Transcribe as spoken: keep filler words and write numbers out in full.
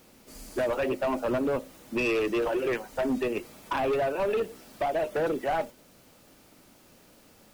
La verdad que estamos hablando de, de valores bastante agradables para hacer ya